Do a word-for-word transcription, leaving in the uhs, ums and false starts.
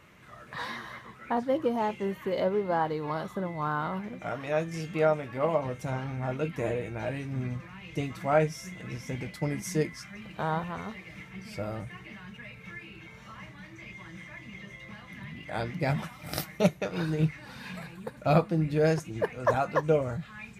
I think it happens to everybody once in a while. I mean, I just be on the go all the time. I looked at it and I didn't think twice. I just said the twenty-six. Uh-huh. So, I've got my family up and dressed and was out the door.